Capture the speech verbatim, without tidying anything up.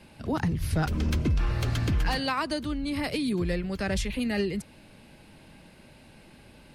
وألف. العدد النهائي للمترشحين